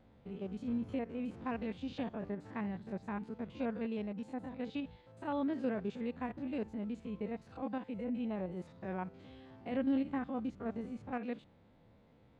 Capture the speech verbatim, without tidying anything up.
ენის ინიციატივის ფარგლებში შეხვედრებს განაგრძობს ამ წუთებში ორბელიანების სასახლეში სალომე ზურაბიშვილი ქართული ოცნების ლიდერებს ყობახიდან დინარაძეს ხვდება. ეროვნული თანხმობის პროცესის ფარგლებში